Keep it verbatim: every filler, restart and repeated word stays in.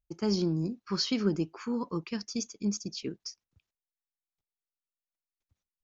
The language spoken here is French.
États-Unis pour suivre des cours au Curtis Institute.